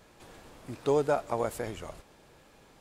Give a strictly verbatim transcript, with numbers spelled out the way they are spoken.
em toda a U F R J.